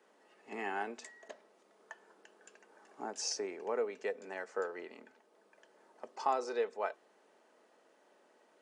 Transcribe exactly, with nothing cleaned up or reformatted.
And let's see, what are we getting there for a reading? A positive what?